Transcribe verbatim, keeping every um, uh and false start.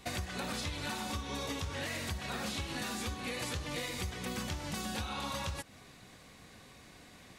la macchina pure, la macchina zucche zucche.